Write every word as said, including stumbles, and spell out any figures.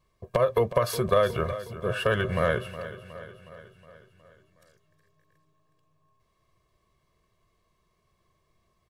Opa opacidade, ó. Vou deixar ele mais.